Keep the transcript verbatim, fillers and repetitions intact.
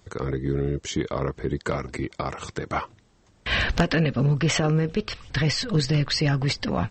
ამ რეგიონებში არაფერი კარგი არ ხდება. ბატონებო, მოგესალმებით. დღეს ოცდაექვსი აგვისტოა.